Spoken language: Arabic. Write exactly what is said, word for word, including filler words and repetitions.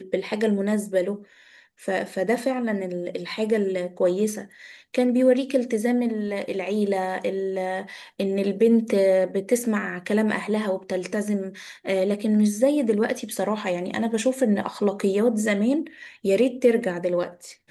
بالحاجة المناسبة له. ف- فده فعلا ال- الحاجة الكويسة. كان بيوريك التزام ال- العيلة، ال- إن البنت بتسمع كلام أهلها وبتلتزم. آه، لكن مش زي دلوقتي بصراحة. يعني أنا بشوف إن أخلاقيات زمان يا ريت ترجع دلوقتي.